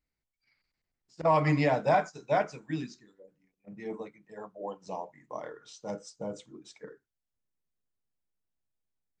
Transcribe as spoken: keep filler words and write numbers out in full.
So I mean, yeah, that's that's a really scary idea. The idea of like an airborne zombie virus. That's that's really scary.